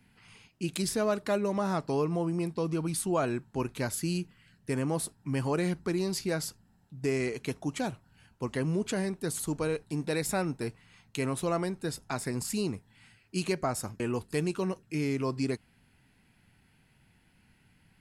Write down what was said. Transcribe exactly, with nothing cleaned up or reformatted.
Y quise abarcarlo más a todo el movimiento audiovisual porque así tenemos mejores experiencias de que escuchar. Porque hay mucha gente súper interesante que no solamente hacen cine. ¿Y qué pasa? Los técnicos y eh, los directores